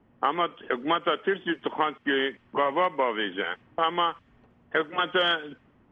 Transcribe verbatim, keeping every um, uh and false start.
اما حکومت ترسی تخاند که گاوا باویجه اما حکومت